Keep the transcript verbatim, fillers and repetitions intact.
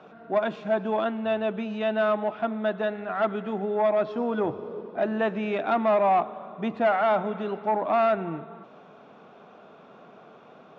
وأشهد أن نبينا محمدًا عبده ورسوله الذي أمر بتعاهد القرآن